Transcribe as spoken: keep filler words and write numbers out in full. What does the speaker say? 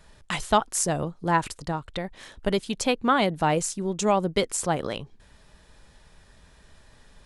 "I thought so," laughed the doctor, "but if you take my advice, you will draw the bit slightly."